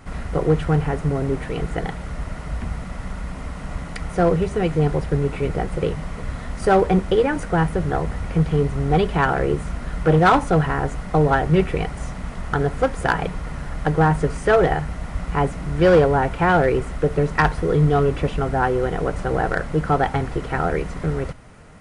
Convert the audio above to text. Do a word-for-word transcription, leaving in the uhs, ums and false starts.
but which one has more nutrients in it. So here's some examples for nutrient density. So an eight ounce glass of milk contains many calories, but it also has a lot of nutrients. On the flip side, a glass of soda has really a lot of calories, but there's absolutely no nutritional value in it whatsoever. We call that empty calories.